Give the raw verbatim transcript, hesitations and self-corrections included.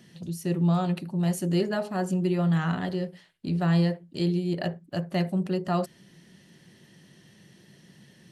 do ser humano, que começa desde a fase embrionária e vai a- ele a- até completar o